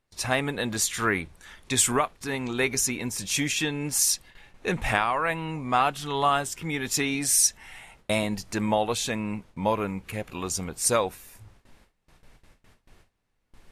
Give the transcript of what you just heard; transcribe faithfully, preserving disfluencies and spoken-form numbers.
entertainment industry, disrupting legacy institutions, empowering marginalised communities, and demolishing modern capitalism itself.